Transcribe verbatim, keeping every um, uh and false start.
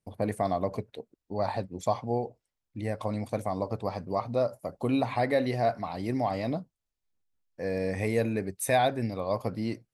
مختلفة عن علاقة واحد وصاحبه، ليها قوانين مختلفة عن علاقة واحد بواحدة، فكل حاجة ليها معايير معينة. آه، هي اللي بتساعد إن العلاقة دي